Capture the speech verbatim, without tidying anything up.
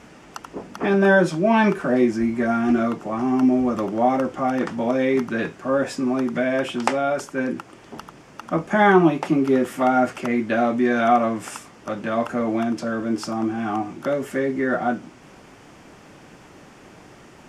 And there's one crazy guy in Oklahoma with a water pipe blade that personally bashes us that apparently can get five K W out of a Delco wind turbine somehow. Go figure. I